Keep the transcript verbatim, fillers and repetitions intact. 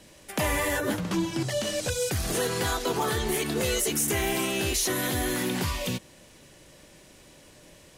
M, the number one hit music station.